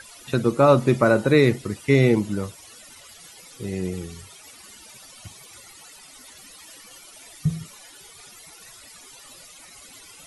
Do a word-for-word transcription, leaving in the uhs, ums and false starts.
haya tocado T para tres, por ejemplo. Eh,